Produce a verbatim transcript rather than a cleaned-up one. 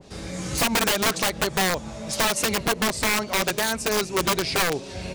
somebody that looks like Pitbull starts singing Pitbull song, or the dancers will do the show.